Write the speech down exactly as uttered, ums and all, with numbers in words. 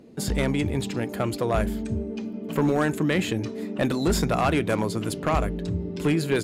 this ambient instrument comes to life. For more information and to listen to audio demos of this product, please visit